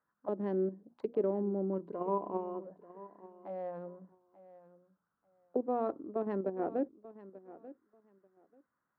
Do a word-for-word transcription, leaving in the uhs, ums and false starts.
vad hen tycker om och mår bra av. Eh, och vad, vad hen behöver. Vad hen behöver.